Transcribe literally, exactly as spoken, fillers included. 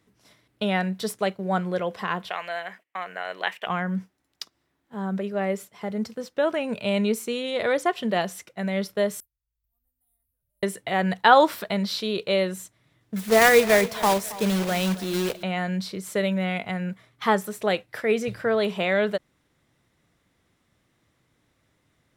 and just like one little patch on the on the left arm. Um, but you guys head into this building and you see a reception desk, and there's this is an elf, and she is very, very tall, skinny, lanky, and she's sitting there and has this like crazy curly hair that